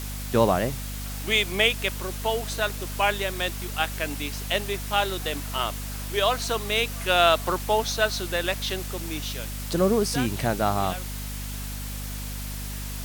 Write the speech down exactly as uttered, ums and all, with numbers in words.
ပြောပါတယ် We make a proposal to Parliament to act on this and we follow them up. We also make uh, proposals to the Election Commission. ကျွန်တော်တို့အစီရင်ခံစာဟာ